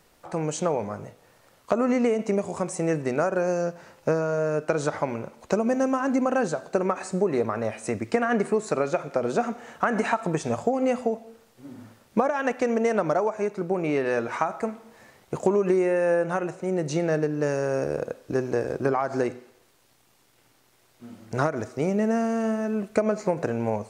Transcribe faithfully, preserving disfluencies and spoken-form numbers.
قلتهم شنو هو معناه؟ قالوا لي ليه انت ماخذ خمسين ألف دينار اه اه ترجعهم لنا. قلت لهم انا ما عندي ما نرجع، قلت لهم ما حسبوا لي معناها حسابي، كان عندي فلوس نرجعهم ترجعهم، عندي حق باش ناخذ ناخذ. مرة انا كان من انا مروح يطلبوني الحاكم يقولوا لي اه نهار الاثنين تجينا لل لل للعدليه. نهار الاثنين انا كملت لونترينمون